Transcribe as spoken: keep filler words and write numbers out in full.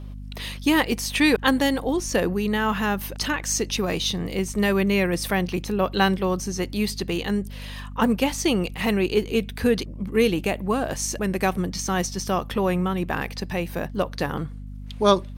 Yeah, it's true. And then also we now have tax situation is nowhere near as friendly to lo- landlords as it used to be. And I'm guessing, Henry, it, it could really get worse when the government decides to start clawing money back to pay for lockdown. Well,